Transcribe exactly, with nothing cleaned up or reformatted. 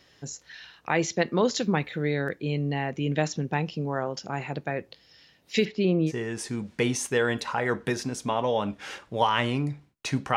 I spent most of my career in uh, the investment banking world. I had about fifteen years who base their entire business model on lying to